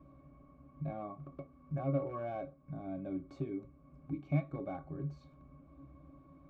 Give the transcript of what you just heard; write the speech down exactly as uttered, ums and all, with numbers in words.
Now, now that we're at uh, node two, we can't go backwards